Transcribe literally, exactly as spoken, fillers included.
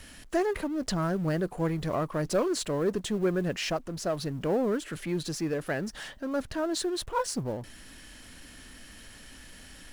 Then had come the time when, according to Arkwright's own story, the two women had shut themselves indoors, refused to see their friends, and left town as soon as possible.